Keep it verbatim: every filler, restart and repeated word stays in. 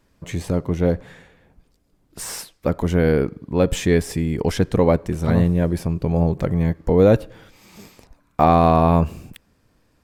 Či sa akože, akože lepšie si ošetrovať tie zranenia, aby som to mohol tak nejak povedať. A